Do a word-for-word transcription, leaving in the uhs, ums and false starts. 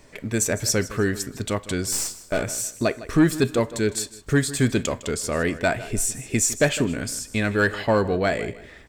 this episode proves that the doctor's uh, like proves the doctor t- proves to the doctor sorry that his his specialness in a very horrible way